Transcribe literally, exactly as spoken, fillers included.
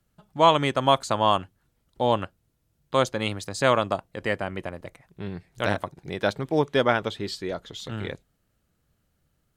valmiita maksamaan, on toisten ihmisten seuranta ja tietää, mitä ne tekee. Mm. Täh, niin, tästä me puhuttiin vähän tuossa hissijaksossakin. Mm.